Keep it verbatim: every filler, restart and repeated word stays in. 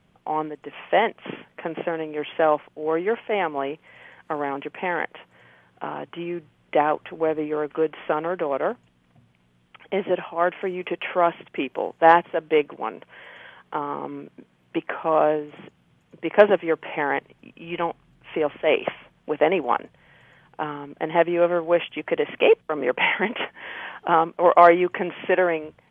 on the defense concerning yourself or your family around your parent? Uh, do you doubt whether you're a good son or daughter? Is it hard for you to trust people? That's a big one. Um, because because of your parent, you don't feel safe with anyone. Um, and have you ever wished you could escape from your parent? Um, or are you considering